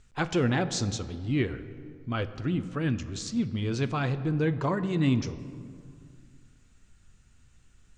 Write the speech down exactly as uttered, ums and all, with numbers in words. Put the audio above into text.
After an absence of a year, my three friends received me as if I had been their guardian angel.